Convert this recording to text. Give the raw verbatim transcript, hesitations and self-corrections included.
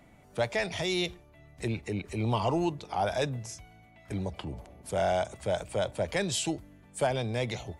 فكان حقيقي المعروض على قد المطلوب، فكان السوق فعلا ناجح